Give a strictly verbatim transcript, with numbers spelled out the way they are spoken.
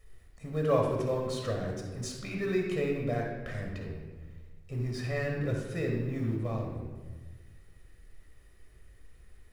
He went off with long strides, and speedily came back panting, in his hand a thin new volume.